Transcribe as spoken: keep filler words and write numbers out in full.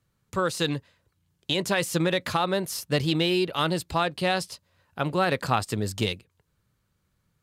person anti-Semitic comments that he made on his podcast, I'm glad it cost him his gig.